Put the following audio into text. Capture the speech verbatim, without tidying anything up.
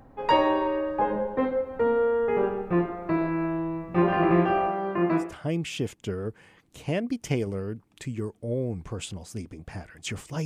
Time shifter can be tailored to your own personal sleeping patterns. Your flight